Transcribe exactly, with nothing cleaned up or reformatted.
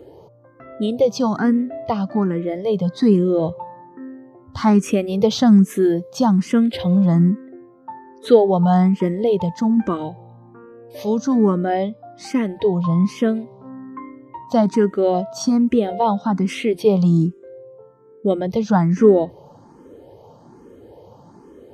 您的救恩大过了人类的罪恶，派遣您的圣子降生成人，做我们人类的中保，扶助我们善度人生。在这个千变万化的世界里，我们的软弱